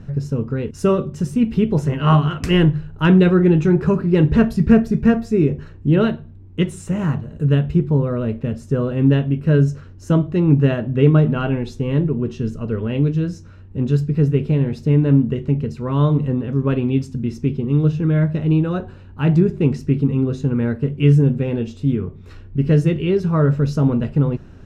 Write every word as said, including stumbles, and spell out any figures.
is so great. So to see people saying, oh man, I'm never going to drink Coke again, Pepsi, Pepsi, Pepsi. You know what? It's sad that people are like that still, and that because something that they might not understand, which is other languages, and just because they can't understand them, they think it's wrong, and everybody needs to be speaking English in America. And you know what? I do think speaking English in America is an advantage to you, because it is harder for someone that can only